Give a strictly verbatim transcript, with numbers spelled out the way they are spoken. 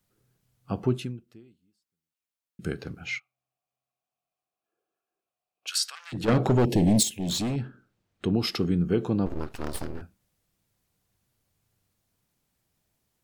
а потім ти питимеш. Чи стане дякувати він слузі, тому що він виконав наказане?